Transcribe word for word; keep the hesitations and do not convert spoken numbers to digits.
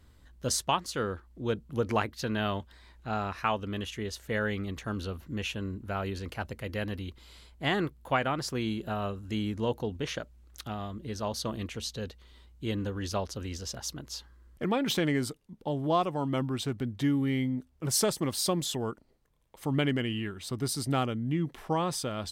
The sponsor would, would like to know uh, how the ministry is faring in terms of mission, values, and Catholic identity. And quite honestly, uh, the local bishop um, is also interested in the results of these assessments. And my understanding is a lot of our members have been doing an assessment of some sort for many, many years. So this is not a new process.